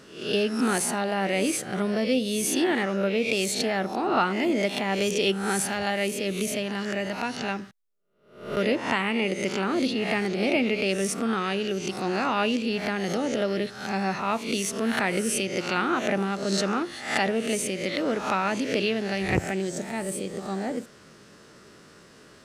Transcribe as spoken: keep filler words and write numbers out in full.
Egg masala rice ரொம்பவே easy ஆனால் ரொம்பவே டேஸ்டியாக இருக்கும். வாங்க இந்த கேபேஜ் எக் மசாலா ரைஸ் எப்படி செய்யலாங்கிறத பார்க்கலாம். ஒரு பேன் எடுத்துக்கலாம். அது ஹீட் ஆனதுமே ரெண்டு டேபிள் ஸ்பூன் ஆயில் ஊற்றிக்கோங்க. ஆயில் ஹீட் ஆனதும் அதில் ஒரு ஹாஃப் டீஸ்பூன் கடுகு சேர்த்துக்கலாம். அப்புறமா கொஞ்சமாக கருவேப்பிலை சேர்த்துட்டு ஒரு பாதி பெரிய வெங்காயம் கட் பண்ணி வச்சுருக்கேன், அதை சேர்த்துக்கோங்க. அது